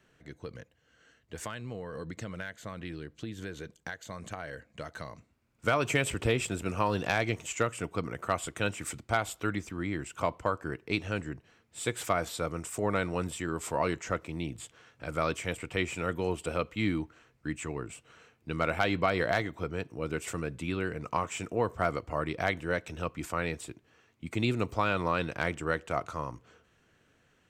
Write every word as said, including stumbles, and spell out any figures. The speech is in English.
equipment. To find more or become an Axon dealer, please visit axon tire dot com. Valley Transportation has been hauling ag and construction equipment across the country for the past thirty-three years. Call Parker at eight hundred, six five seven, four nine one zero for all your trucking needs. At Valley Transportation, our goal is to help you reach yours. No matter how you buy your ag equipment, whether it's from a dealer, an auction, or a private party, AgDirect can help you finance it. You can even apply online at ag direct dot com.